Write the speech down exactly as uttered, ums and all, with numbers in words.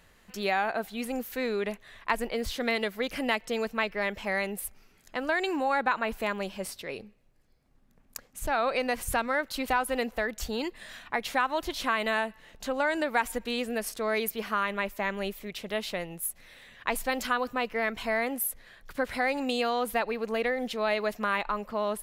idea of using food as an instrument of reconnecting with my grandparents and learning more about my family history. So in the summer of two thousand thirteen, I traveled to China to learn the recipes and the stories behind my family food traditions. I spent time with my grandparents, preparing meals that we would later enjoy with my uncles